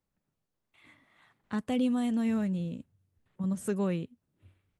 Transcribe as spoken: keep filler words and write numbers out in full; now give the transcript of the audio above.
当たり前のようにものすごい